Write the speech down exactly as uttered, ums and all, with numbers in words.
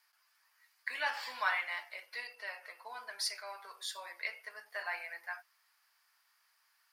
Küllalt kummaline, et töötajate koondamise kaudu soovib ettevõte laieneda.